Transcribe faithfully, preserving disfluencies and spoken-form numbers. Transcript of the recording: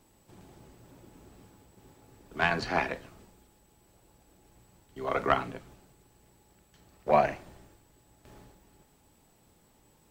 The man's had it. You ought to ground him. Why?